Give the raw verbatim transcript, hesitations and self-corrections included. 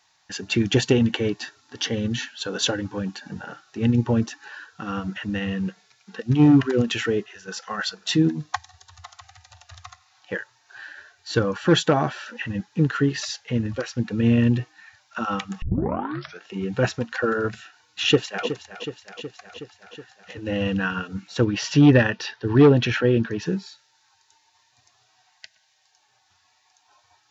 sub two just to indicate the change, so the starting point and the, the ending point. Um, and then the new real interest rate is this R sub two here. So first off, an increase in investment demand. Um, the investment curve shifts out, shifts out, shifts out, shifts out, shifts out, shifts out. And then, um, so we see that the real interest rate increases.